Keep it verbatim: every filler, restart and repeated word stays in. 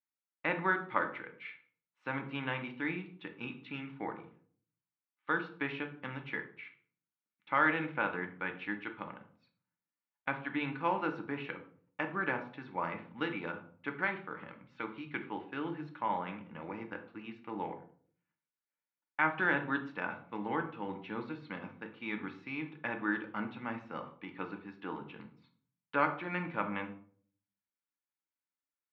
Edward Partridge, seventeen ninety-three to eighteen forty. First bishop in the church. Tarred and feathered by church opponents. After being called as a bishop, Edward asked his wife, Lydia, to pray for him so he could fulfill his calling in a way that pleased the Lord. After Edward's death, the Lord told Joseph Smith that he had received Edward unto myself because of his diligence. Doctrine and Covenants